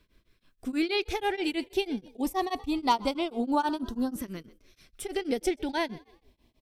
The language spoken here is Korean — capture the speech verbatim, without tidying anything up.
구일일 테러를 일으킨 오사마 빈 라덴을 옹호하는 동영상은 최근 며칠 동안